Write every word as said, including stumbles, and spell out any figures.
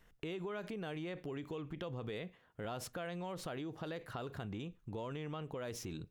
এইগৰাকী নাৰীয়ে পৰিকল্পিতভাৱে ৰাজকাৰেঙৰ চাৰিওফালে খাল খান্দি গড় নিৰ্মাণ কৰাইছিল।